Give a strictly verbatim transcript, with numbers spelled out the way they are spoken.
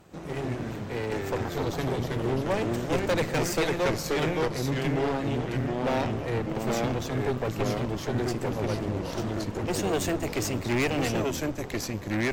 en formación docente en Uruguay y estar ejerciendo en el último año la eh, profesión docente en cualquier institución del sistema educativo. Esos docentes que se inscribieron en la docentes que se inscribieron